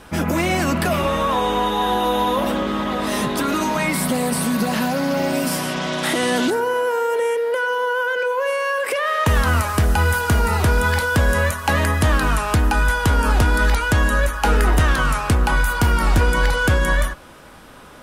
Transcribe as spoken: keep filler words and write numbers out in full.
We'll go through the wastelands, through the highways, and on.